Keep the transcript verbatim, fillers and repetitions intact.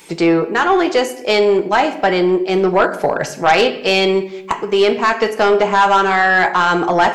to do, not only just in life, but in, in the workforce, right? In the impact it's going to have on our um, elections.